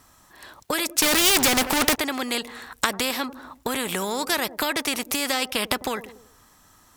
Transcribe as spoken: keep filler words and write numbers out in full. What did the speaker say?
ഒരു ചെറിയ ജനക്കൂട്ടത്തിന് മുന്നിൽ അദ്ദേഹം ഒരു ലോക റെക്കോർഡ് തിരുത്തിയതായി കേട്ടപ്പോൾ